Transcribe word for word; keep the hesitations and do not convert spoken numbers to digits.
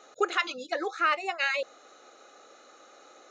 คุณทำอย่างนี้กับลูกค้าได้ยังไง